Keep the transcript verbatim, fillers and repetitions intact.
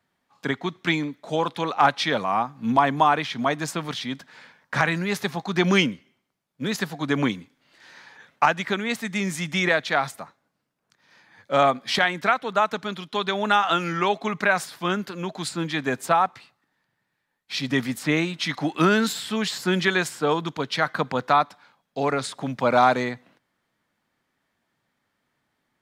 trecut prin cortul acela, mai mare și mai desăvârșit, care nu este făcut de mâini. Nu este făcut de mâini. Adică nu este din zidirea aceasta. Uh, și a intrat odată pentru totdeauna în locul preasfânt, nu cu sânge de țapi și de viței, ci cu însuși sângele său, după ce a căpătat o răscumpărare